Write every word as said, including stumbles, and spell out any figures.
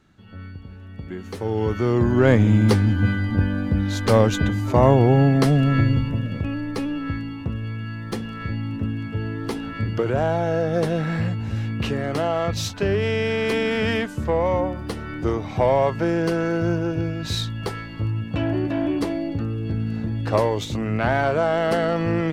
Before the rain starts to fall, but I cannot stay for the harvest, 'cause tonight I'm